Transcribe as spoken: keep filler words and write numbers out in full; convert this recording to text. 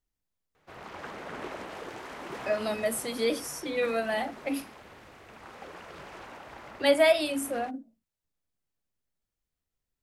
O nome é sugestivo, né? Mas é isso.